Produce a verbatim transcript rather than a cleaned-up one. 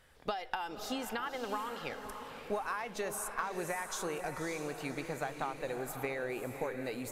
But um, he's not in the wrong here. Well, I just, I was actually agreeing with you because I thought that it was very important that you